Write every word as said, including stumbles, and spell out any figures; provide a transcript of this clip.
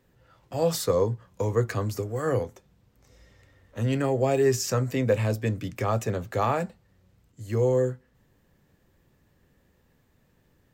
also overcomes the world. And you know what is something that has been begotten of God? Your